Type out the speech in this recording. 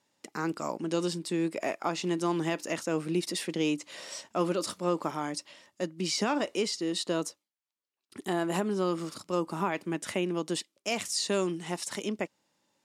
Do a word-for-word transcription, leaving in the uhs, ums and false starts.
aankomen. Dat is natuurlijk, als je het dan hebt echt over liefdesverdriet, over dat gebroken hart. Het bizarre is dus dat, uh, we hebben het al over het gebroken hart, maar hetgene wat dus echt zo'n heftige impact